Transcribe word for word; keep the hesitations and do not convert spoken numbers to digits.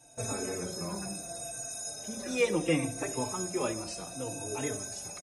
ピーピーエー の件、結構反響ありました。どうもありがとうございました。